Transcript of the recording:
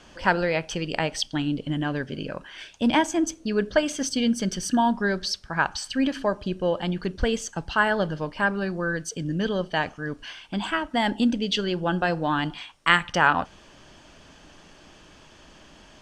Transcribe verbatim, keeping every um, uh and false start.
vocabulary activity I explained in another video. In essence, you would place the students into small groups, perhaps three to four people, and you could place a pile of the vocabulary words in the middle of that group and have them individually, one by one, act out